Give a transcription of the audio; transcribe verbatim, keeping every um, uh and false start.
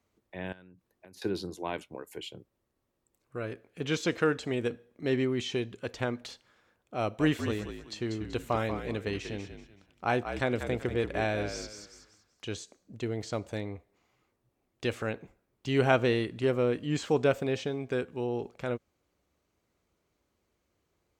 and and citizens' lives more efficient. Right. It just occurred to me that maybe we should attempt uh, briefly, uh, briefly to, to define, define innovation. innovation. I, I kind of think, think of it as, as just doing something different. Do you have a do you have a useful definition that will kind of